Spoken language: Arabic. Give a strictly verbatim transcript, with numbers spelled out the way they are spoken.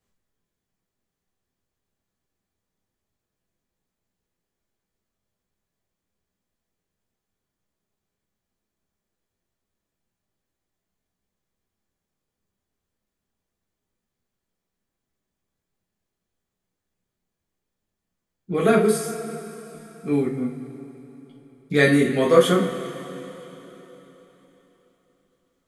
والله بص. قول قول. يعني موضوع شرم.